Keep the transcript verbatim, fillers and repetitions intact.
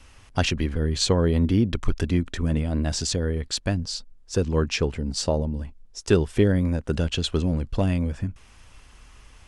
"I should be very sorry indeed to put the Duke to any unnecessary expense," said Lord Chiltern solemnly, still fearing that the Duchess was only playing with him.